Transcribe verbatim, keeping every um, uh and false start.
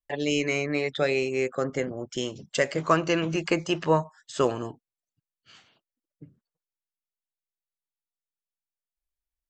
lì nei, nei tuoi contenuti? Cioè, che contenuti, che tipo sono?